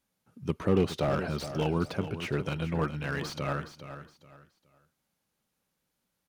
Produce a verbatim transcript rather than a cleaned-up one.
The protostar has lower temperature than an ordinary star.